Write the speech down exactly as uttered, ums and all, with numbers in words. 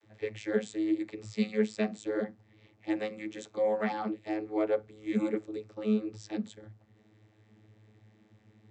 picture so you can see your sensor, and then you just go around, and what a beautifully clean sensor.